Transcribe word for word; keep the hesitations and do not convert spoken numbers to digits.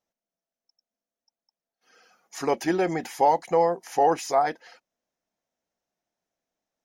Flottille mit Fawkner, Forsyth